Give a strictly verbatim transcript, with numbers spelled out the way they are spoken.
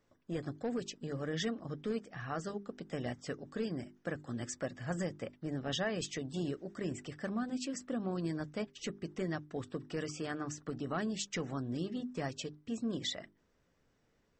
Янукович і його режим готують газову капітуляцію України, переконує експерт газети. Він вважає, що дії українських керманичів спрямовані на те, щоб піти на поступки росіянам в сподіванні, що вони віддячать пізніше.